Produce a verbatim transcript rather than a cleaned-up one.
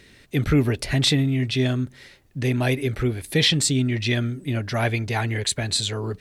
improve retention in your gym. They might improve efficiency in your gym, you know, driving down your expenses or